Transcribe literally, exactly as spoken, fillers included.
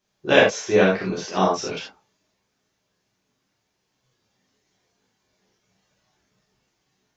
"That," the alchemist answered.